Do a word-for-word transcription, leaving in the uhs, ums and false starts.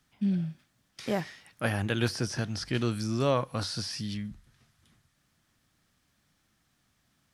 Mm. Ja. Og jeg har endda lyst til at tage den skridtet videre, og så sige,